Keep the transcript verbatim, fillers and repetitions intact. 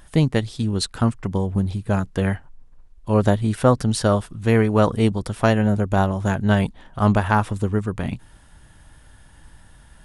think that he was comfortable when he got there, or that he felt himself very well able to fight another battle that night on behalf of the riverbank.